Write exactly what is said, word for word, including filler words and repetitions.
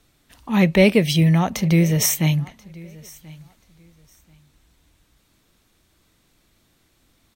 I beg of you not to do this thing.